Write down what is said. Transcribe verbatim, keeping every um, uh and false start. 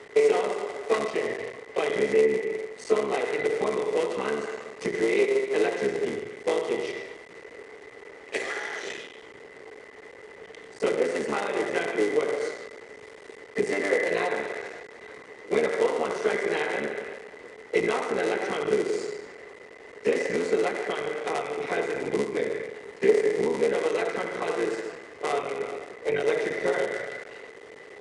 Itself function by using sunlight in the form of photons to create electricity, voltage. So this is how it exactly works. Consider an atom. When a photon strikes an atom, it knocks an electron loose. This loose electron um, has a movement. This movement of electron causes um, an electric current.